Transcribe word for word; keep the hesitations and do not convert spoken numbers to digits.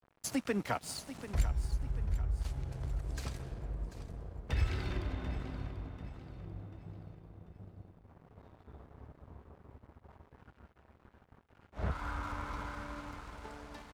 Sleeping cups. Sleeping cups. Sleeping cups.